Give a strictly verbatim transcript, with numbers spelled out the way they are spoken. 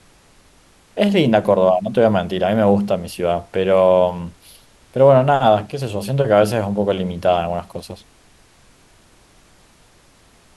Es linda Córdoba, no te voy a mentir, a mí me gusta mi ciudad, pero, pero bueno, nada, qué sé yo, siento que a veces es un poco limitada en algunas cosas.